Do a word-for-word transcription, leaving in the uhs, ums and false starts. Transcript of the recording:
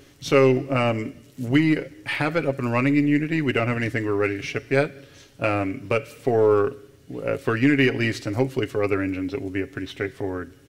So um, we have it up and running in Unity. We don't have anything we're ready to ship yet. Um, but for, uh, for Unity at least, and hopefully for other engines, it will be a pretty straightforward